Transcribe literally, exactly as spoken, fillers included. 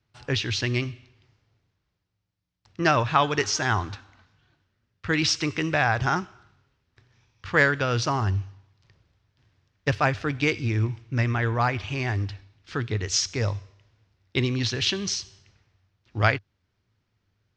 as you're singing? No, how would it sound? Pretty stinking bad, huh? Prayer goes on. If I forget you, may my right hand forget its skill. Any musicians? Right?